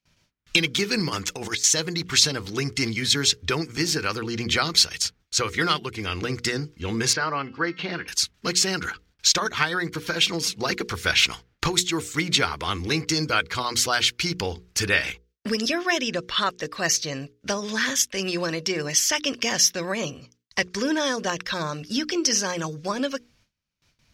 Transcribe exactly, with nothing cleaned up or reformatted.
In a given month, over seventy percent of LinkedIn users don't visit other leading job sites. So if you're not looking on LinkedIn, you'll miss out on great candidates like Sandra. Start hiring professionals like a professional. Post your free job on linkedin.com slash people today. When you're ready to pop the question, the last thing you want to do is second guess the ring. At Blue Nile dot com, you can design a one of a